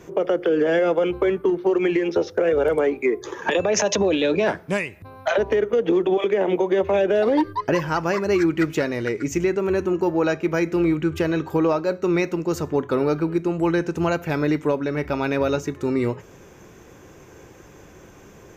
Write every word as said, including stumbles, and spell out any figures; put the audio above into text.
पता चल जाएगा। One point two four million subscriber है भाई के। अरे भाई सच बोल रहे हो क्या? नहीं। अरे तेरे को झूठ बोल के हमको क्या फायदा है भाई? अरे हाँ भाई, मेरा यूट्यूब चैनल है, इसीलिए तो मैंने तुमको बोला कि भाई तुम यूट्यूब चैनल खोलो अगर, तो मैं तुमको सपोर्ट करूंगा, क्योंकि तुम बोल रहे थे तुम्हारा फैमिली प्रॉब्लम है, कमाने वाला सिर्फ तुम ही हो।